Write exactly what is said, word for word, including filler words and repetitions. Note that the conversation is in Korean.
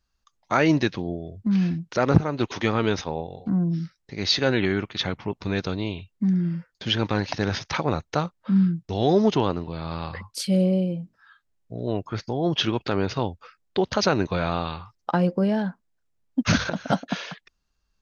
아이인데도 음, 다른 사람들 구경하면서 음, 되게 시간을 여유롭게 잘 보- 보내더니 음, 두 시간 반을 기다려서 타고 났다? 음. 너무 좋아하는 거야. 그치. 어, 그래서 너무 즐겁다면서 또 타자는 거야. 아이고야.